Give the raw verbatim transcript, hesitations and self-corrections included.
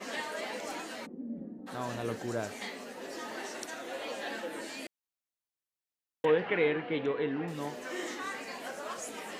No, una locura. ¿Puedes creer que yo el uno